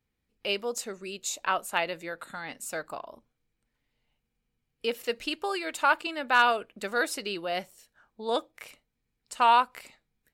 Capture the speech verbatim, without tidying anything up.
able to reach outside of your current circle. If the people you're talking about diversity with look, talk,